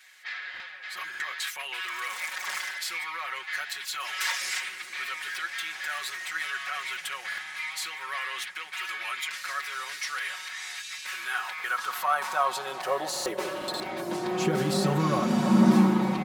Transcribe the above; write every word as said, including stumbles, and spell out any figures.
Some trucks follow the road. Silverado cuts its own. With up to thirteen thousand three hundred pounds of towing, Silverado's built for the ones who carve their own trail. And now, get up to five thousand in total savings. Chevy Silverado.